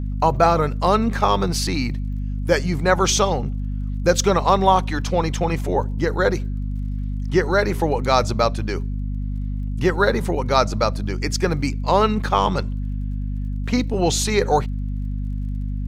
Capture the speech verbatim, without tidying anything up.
about an uncommon seed that you've never sown that's going to unlock your twenty twenty-four. Get ready. Get ready for what God's about to do. Get ready for what God's about to do. It's going to be uncommon. People will see it or